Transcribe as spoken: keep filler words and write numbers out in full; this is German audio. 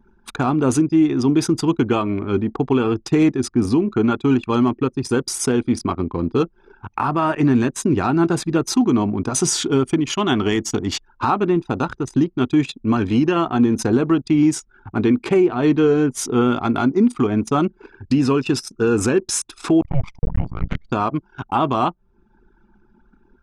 kam, da sind die so ein bisschen zurückgegangen. Die Popularität ist gesunken, natürlich, weil man plötzlich selbst Selfies machen konnte. Aber in den letzten Jahren hat das wieder zugenommen und das ist, äh, finde ich, schon ein Rätsel. Ich habe den Verdacht, das liegt natürlich mal wieder an den Celebrities, an den K-Idols, äh, an, an Influencern, die solches äh, Selbstfotostudios entdeckt haben. Aber